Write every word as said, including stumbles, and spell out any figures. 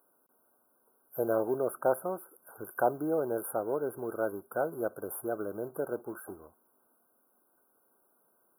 En algunos casos, el cambio en el sabor es muy radical y apreciablemente repulsivo.